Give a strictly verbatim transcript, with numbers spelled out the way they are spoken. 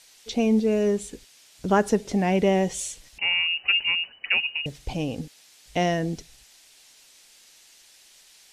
changes, lots of tinnitus, of pain. And